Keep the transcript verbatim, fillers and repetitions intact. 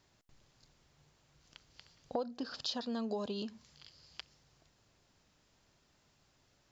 отдых в черногории